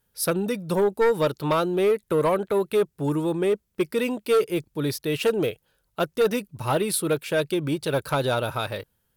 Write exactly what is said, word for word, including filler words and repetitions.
संदिग्धों को वर्तमान में टोरंटो के पूर्व में पिकरिंग के एक पुलिस स्टेशन में अत्यधिक भारी सुरक्षा के बीच रखा जा रहा है।